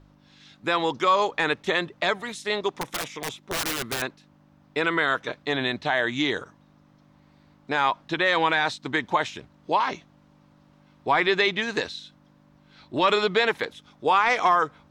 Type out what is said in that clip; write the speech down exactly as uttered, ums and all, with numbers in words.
then will go and attend every single professional sporting event in America in an entire year. Now, today I want to ask the big question. Why? Why do they do this? What are the benefits? Why are